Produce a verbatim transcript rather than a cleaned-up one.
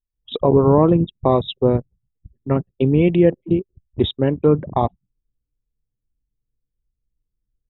So our rolling paths were not immediately dismantled after